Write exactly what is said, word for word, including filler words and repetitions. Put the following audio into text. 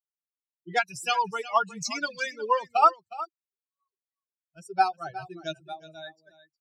We got to celebrate Argentina winning the World Cup. That's about right. I think that's about what I expect.